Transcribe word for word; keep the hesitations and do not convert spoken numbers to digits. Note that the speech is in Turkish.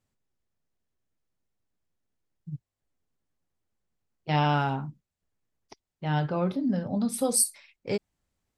Ya ya gördün mü? Onu sos